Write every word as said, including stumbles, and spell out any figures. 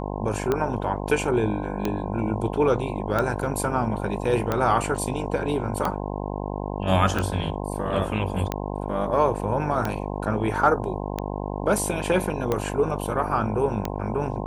برشلونة متعطشة لل- لل- للبطولة دي، بقالها كام سنة ما خدتهاش، بقالها عشر سنين تقريبا، صح؟ اه، عشر سنين. ف ألفين وخمسة. فا اه فهم هي- كانوا بيحاربوا. بس انا شايف ان برشلونة بصراحة عندهم عندهم